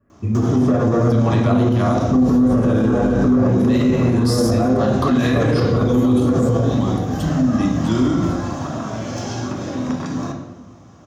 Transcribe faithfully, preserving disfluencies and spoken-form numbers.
devant les barricades, mais c'est un collège où nous retrouvons tous les deux